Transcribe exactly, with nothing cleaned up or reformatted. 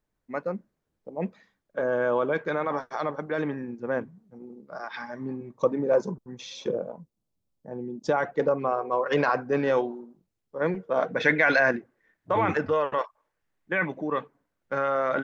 عامة. تمام. آه ولكن انا بح انا بحب الاهلي من زمان، من, آه، من قديم الازل، مش يعني من ساعه كده ما ما وعينا على الدنيا و- فاهم، فبشجع الاهلي. طبعا مم. اداره، لعب كوره، آه